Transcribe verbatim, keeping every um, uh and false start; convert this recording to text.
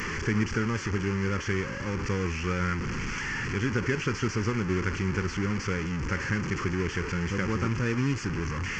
w tej niecztelności chodziło mi raczej o to, że jeżeli te pierwsze trzy sezony były takie interesujące i tak chętnie wchodziło się w ten świat... Było tam tajemnicy dużo.